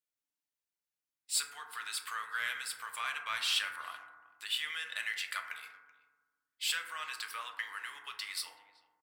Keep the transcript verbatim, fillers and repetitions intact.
Support for this program is provided by Chevron, the human energy company. Chevron is developing renewable diesel,